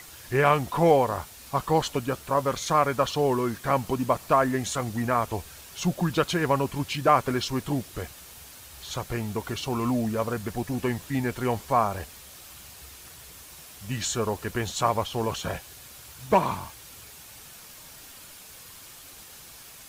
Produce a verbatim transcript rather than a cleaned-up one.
E ancora, a costo di attraversare da solo il campo di battaglia insanguinato su cui giacevano trucidate le sue truppe, sapendo che solo lui avrebbe potuto infine trionfare. Dissero che pensava solo a sé. Bah!